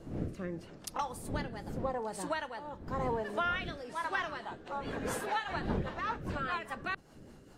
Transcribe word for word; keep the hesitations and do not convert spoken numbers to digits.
Times. Oh, sweater weather. Sweater weather. Sweater weather. Oh, God, I will. Finally, sweater, sweater weather. weather. Oh, sweater weather. About time. It's about